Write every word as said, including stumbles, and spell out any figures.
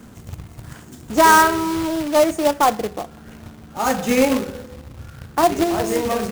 Giang, guys, iya Padre po. Ah, Jane. Ah, Jane. Ah, Jane.